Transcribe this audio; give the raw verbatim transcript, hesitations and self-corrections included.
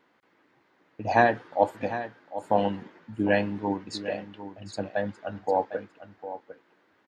It had often found Durango distant and sometimes uncooperative.